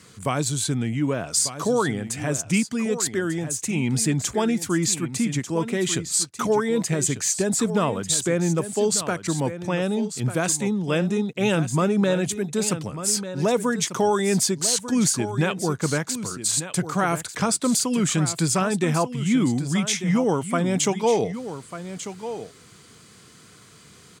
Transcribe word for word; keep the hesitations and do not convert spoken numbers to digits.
Visus in the U S, Corient has deeply experienced teams in twenty-three strategic locations. Corient has extensive knowledge spanning the full spectrum of planning, investing, lending, and money management disciplines. Leverage Corient's exclusive network of experts to craft custom solutions designed to help you reach your financial goal.